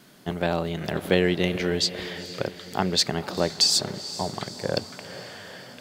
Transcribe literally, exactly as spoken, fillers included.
Valley, and they're very dangerous, but I'm just gonna collect some. Oh my god,